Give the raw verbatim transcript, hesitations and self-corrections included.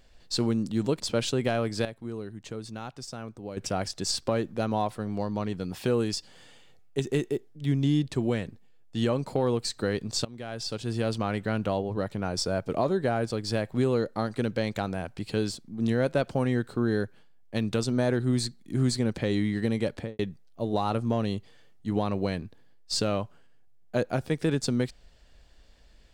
So when you look, especially a guy like Zach Wheeler, who chose not to sign with the White Sox despite them offering more money than the Phillies, it, it, it, you need to win. The young core looks great, and some guys, such as Yasmani Grandal, will recognize that. But other guys like Zach Wheeler aren't going to bank on that, because when you're at that point of your career, and it doesn't matter who's who's going to pay you, you're going to get paid a lot of money. You want to win. So I, I think that it's a mix.